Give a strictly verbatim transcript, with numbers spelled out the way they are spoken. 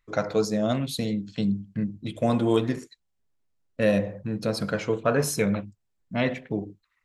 quatorze anos, enfim, e quando ele, é, então assim, o cachorro faleceu, né? Aí, tipo,